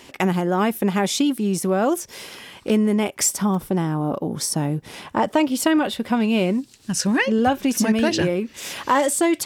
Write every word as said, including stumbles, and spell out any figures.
and her life and how she views the world in the next half an hour or so. Uh, thank you so much for coming in. That's all right. Lovely it's to meet pleasure. you. Uh, so